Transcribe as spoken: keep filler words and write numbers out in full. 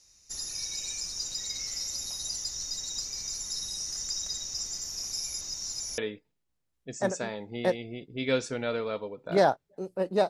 It's insane. And, he, and, he he goes to another level with that. Yeah, yeah.